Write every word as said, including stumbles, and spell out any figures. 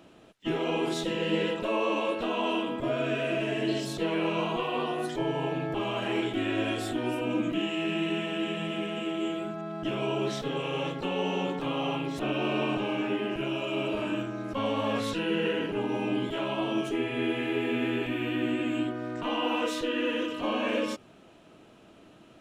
有些都当归下，崇拜耶稣名，有舌都当承认，他是荣耀君，他是太